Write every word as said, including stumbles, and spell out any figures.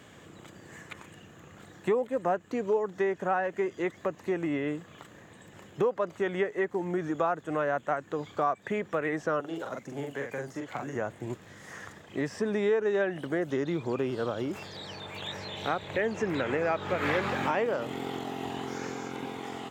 क्योंकि भर्ती बोर्ड देख रहा है कि एक पद के लिए दो पद के लिए एक उम्मीदवार चुना जाता है तो काफ़ी परेशानी आती है, वैकेंसी खाली आती हैं, इसलिए रिजल्ट में देरी हो रही है भाई। आप टेंशन ना लें, आपका रिजल्ट आएगा।